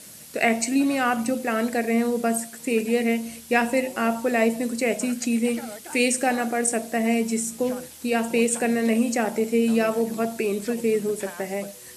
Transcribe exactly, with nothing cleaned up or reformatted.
तो एक्चुअली में आप जो प्लान कर रहे हैं वो बस फेलियर है, या फिर आपको लाइफ में कुछ ऐसी चीज़ें फेस करना पड़ सकता है जिसको कि आप फेस करना नहीं चाहते थे, या वो बहुत पेनफुल फेज हो सकता है।